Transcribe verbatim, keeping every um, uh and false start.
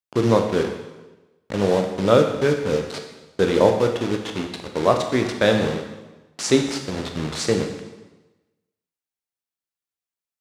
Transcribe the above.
could not do, and was for no purpose that he offered to the chiefs of illustrious family seats in his new senate.